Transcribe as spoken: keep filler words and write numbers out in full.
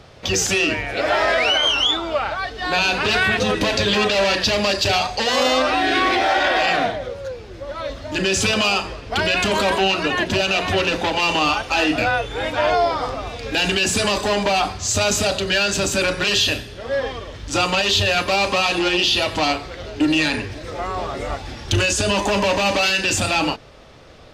Kisii na deputy party leader wa chama cha O M. Nimesema tumetoka Bondo kupeana pole kwa mama Aida, na nimesema kwamba sasa tumeanza celebration za maisha ya baba aliyoishi hapa duniani. Tumesema kwamba baba aende salama.